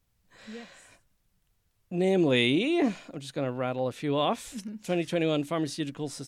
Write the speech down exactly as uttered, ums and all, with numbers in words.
Yes. Namely, I'm just going to rattle a few off. Mm-hmm. twenty twenty-one Pharmaceutical